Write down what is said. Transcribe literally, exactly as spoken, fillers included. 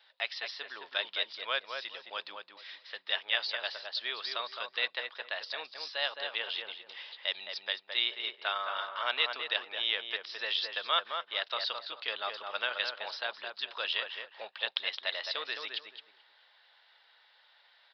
Accessible aux Valganois d'ici le mois d'août. Cette dernière sera située au Centre d'interprétation du cerf de Virginie. La municipalité est en, en est aux derniers petits ajustements et attend surtout que l'entrepreneur responsable du projet complète l'installation des équipes.